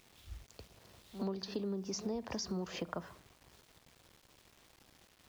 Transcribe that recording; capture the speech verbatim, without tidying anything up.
мультфильмы диснея про смурфиков